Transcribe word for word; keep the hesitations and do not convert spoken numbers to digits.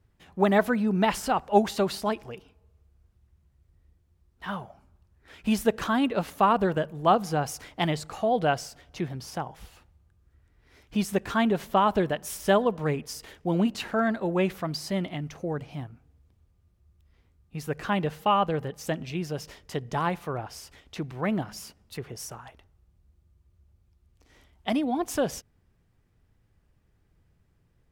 whenever you mess up oh so slightly. No. He's the kind of Father that loves us and has called us to himself. He's the kind of Father that celebrates when we turn away from sin and toward him. He's the kind of Father that sent Jesus to die for us, to bring us to his side. And he wants us